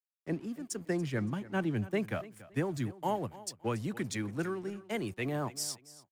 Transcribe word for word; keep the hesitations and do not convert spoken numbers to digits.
and even some things you might not even think of. They'll do all of it, while you can do literally anything else.